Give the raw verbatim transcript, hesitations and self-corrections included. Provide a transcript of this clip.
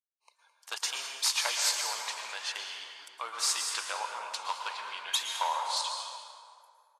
The team's Chase Joint Committee oversees development of the community forest.